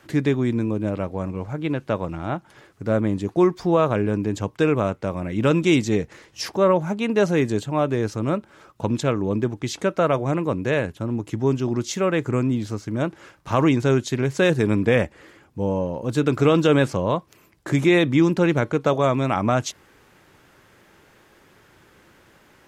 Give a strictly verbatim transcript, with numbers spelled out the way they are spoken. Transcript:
어떻게 되고 있는 거냐라고 하는 걸 확인했다거나 그다음에 이제 골프와 관련된 접대를 받았다거나 이런 게 이제 추가로 확인돼서 이제 청와대에서는 검찰로 원대 복귀시켰다라고 하는 건데 저는 뭐 기본적으로 칠월에 그런 일이 있었으면 바로 인사조치를 했어야 되는데 뭐 어쨌든 그런 점에서 그게 미운털이 바뀌었다고 하면 아마